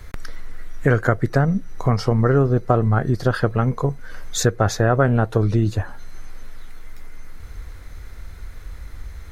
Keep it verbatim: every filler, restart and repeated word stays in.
el capitán, con sombrero de palma y traje blanco, se paseaba en la toldilla.